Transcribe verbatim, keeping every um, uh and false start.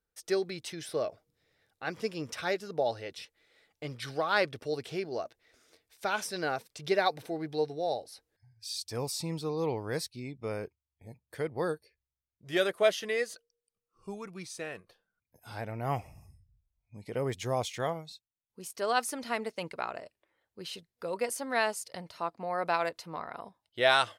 still be too slow. I'm thinking tie it to the ball hitch and drive to pull the cable up fast enough to get out before we blow the walls. Still seems a little risky, but it could work. The other question is, who would we send? I don't know. We could always draw straws. We still have some time to think about it. We should go get some rest and talk more about it tomorrow. Yeah,